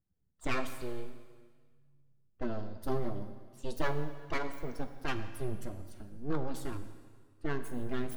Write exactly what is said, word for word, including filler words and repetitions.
礁石的中游，其中高速就占了近九成。那我想这样子应该是